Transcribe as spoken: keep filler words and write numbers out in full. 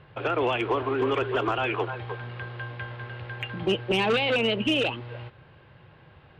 pagar o hay forma de uno reclamar algo. ¿Me, me habla de la energía?